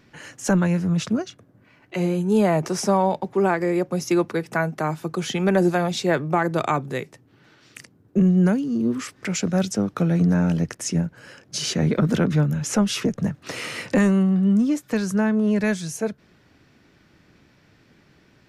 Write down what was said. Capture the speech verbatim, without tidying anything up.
Sama je wymyśliłeś? E, nie, to są okulary japońskiego projektanta Fukushimy. Nazywają się Bardo Update. No i już, proszę bardzo, kolejna lekcja dzisiaj odrobiona. Są świetne. Jest też z nami reżyser